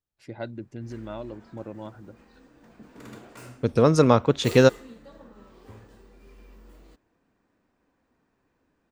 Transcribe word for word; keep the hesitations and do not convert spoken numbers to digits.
في حد بتنزل معاه ولا بتمرن واحدة؟ كنت بنزل مع كوتش كده.